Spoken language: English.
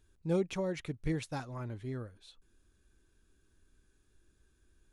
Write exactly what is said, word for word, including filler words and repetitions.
No charge could pierce that line of heroes.